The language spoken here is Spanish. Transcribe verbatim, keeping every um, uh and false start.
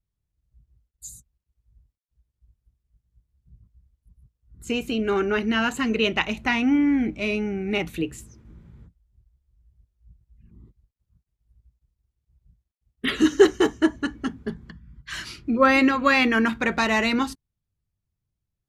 Sí, sí, no, no es nada sangrienta. Está en, en Netflix. Bueno, bueno, nos prepararemos